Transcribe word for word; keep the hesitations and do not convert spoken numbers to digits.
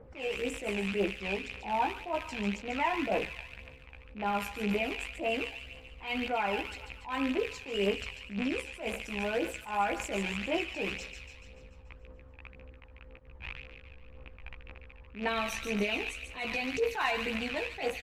Day is celebrated on fourteenth November. Now students think and write on which date these festivals are celebrated. Now students identify the given festival